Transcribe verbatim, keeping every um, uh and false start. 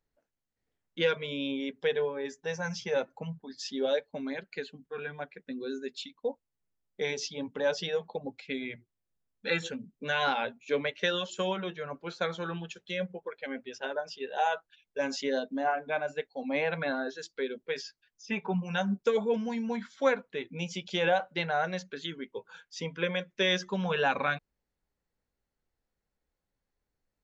Y a mí, pero es de esa ansiedad compulsiva de comer, que es un problema que tengo desde chico. Eh, siempre ha sido como que eso, nada, yo me quedo solo, yo no puedo estar solo mucho tiempo porque me empieza a dar ansiedad, la ansiedad me da ganas de comer, me da desespero, pues sí, como un antojo muy, muy fuerte, ni siquiera de nada en específico, simplemente es como el arranque